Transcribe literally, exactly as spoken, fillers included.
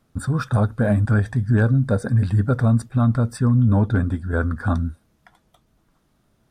so stark beeinträchtigt werden, dass eine Lebertransplantation notwendig werden kann.